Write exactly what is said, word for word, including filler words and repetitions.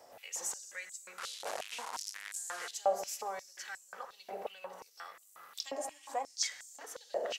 It's a celebratory book, and it tells the story of a town that not many people know anything about. And it's an adventure. It's an adventure.